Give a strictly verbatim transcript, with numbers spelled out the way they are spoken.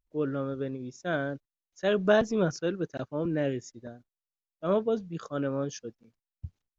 قولنامه بنویسن سر بعضی مسائل به تفاهم نرسیدن و ما باز بی خانمان شدیم.